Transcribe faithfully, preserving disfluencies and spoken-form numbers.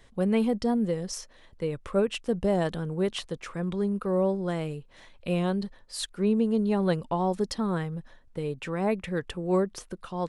When they had done this, they approached the bed on which the trembling girl lay, and, screaming and yelling all the time, they dragged her towards the cauldron.